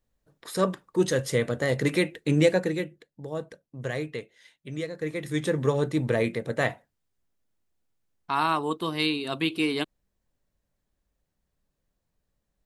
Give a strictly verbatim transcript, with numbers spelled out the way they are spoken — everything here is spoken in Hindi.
सब कुछ अच्छे है, पता है। क्रिकेट, इंडिया का क्रिकेट बहुत ब्राइट है। इंडिया का क्रिकेट फ्यूचर बहुत ही ब्राइट है, पता है। हाँ वो तो है ही। अभी के